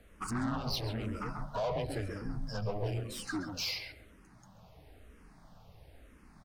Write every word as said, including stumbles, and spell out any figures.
Views read Bobby Fagan and Elaine Stritch.